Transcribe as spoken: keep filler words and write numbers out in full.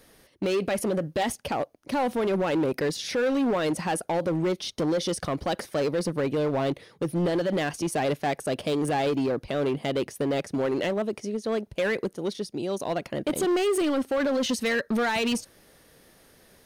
Made by some of the best Cal- California winemakers, Shirley Wines has all the rich, delicious, complex flavors of regular wine with none of the nasty side effects like anxiety or pounding headaches the next morning. I love it because you guys are like pair it with delicious meals, all that kind of thing. It's amazing with four delicious ver- varieties.